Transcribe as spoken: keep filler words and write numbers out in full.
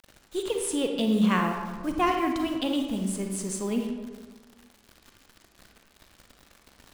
He can see it anyhow, without your doing anything, said Cicely.